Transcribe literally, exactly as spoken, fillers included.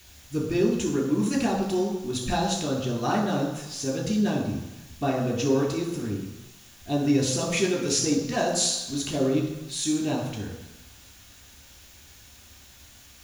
The bill to remove the capital was passed on July ninth, seventeen ninety, by a majority of three, and the assumption of the state debts was carried soon after.